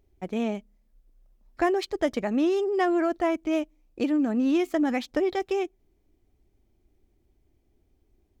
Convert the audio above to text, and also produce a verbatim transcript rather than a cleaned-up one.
で、他の人たちがみんなうろたえているのに、イエス様が一人だけ